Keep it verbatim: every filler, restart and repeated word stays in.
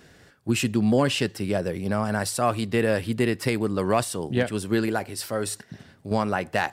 we should do more shit together, you know? And I saw he did a he did a tape with La Russell, yep. which was really like his first one like that.